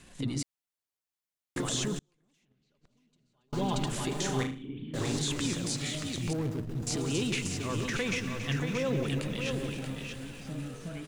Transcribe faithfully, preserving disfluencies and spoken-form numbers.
It is law to fix rail disputes, board reconciliation, arbitration, and railway commission.